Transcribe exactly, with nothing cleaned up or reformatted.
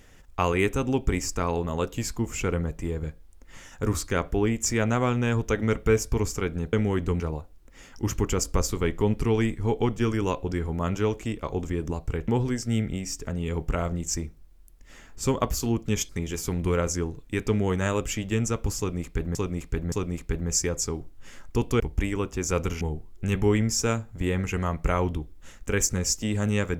A lietadlo pristálo na letisku v Šeremetieve. Ruská polícia Navalného takmer bezprostredne môj dom žala. Už počas pasovej kontroly ho oddelila od jeho manželky a odviedla preč. Mohli s ním ísť ani jeho právnici. Som absolútne štný, že som dorazil. Je to môj najlepší deň za posledných päť mesiacov. Toto je po prílete za držbou. Nebojím sa, viem, že mám pravdu. Trestné stíhania vedú